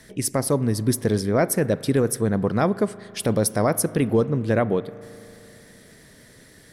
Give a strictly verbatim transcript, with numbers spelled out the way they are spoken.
и способность быстро развиваться и адаптировать свой набор навыков, чтобы оставаться пригодным для работы.